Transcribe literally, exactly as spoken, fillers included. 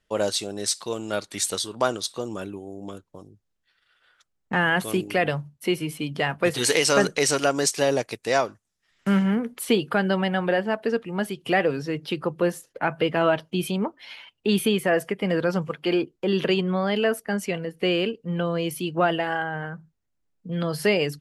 colaboraciones con artistas urbanos, con Maluma, con, Ah, sí, con... claro. Sí, sí, sí, ya. Pues, Entonces, esa, cuan- esa es la mezcla de la que te hablo. ujú, sí, cuando me nombras a Peso Pluma, sí, claro, ese chico pues ha pegado hartísimo. Y sí, sabes que tienes razón, porque el, el ritmo de las canciones de él no es igual a, no sé,